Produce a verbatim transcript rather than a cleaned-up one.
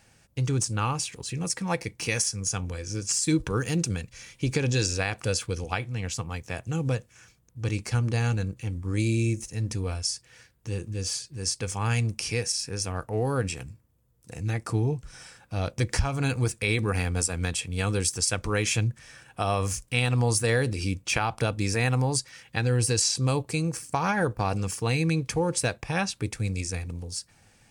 into its nostrils. You know, it's kind of like a kiss in some ways. It's super intimate. He could have just zapped us with lightning or something like that. No, but but he come down and, and breathed into us. The, this this divine kiss is our origin. Isn't that cool? Uh, the covenant with Abraham, as I mentioned, you know, there's the separation of animals there. He chopped up these animals, and there was this smoking fire pot and the flaming torch that passed between these animals.